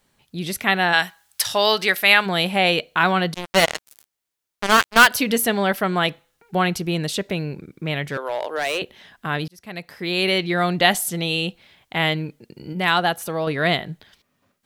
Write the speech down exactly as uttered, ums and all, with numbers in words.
You just kind of told your family, hey, I want to do this. Not, not too dissimilar from like wanting to be in the shipping manager role, right? Uh, you just kind of created your own destiny, and now that's the role you're in.